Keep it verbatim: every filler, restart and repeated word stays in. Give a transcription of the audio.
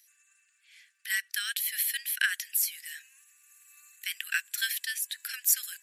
Bleib dort für fünf Atemzüge. Wenn du abdriftest, komm zurück.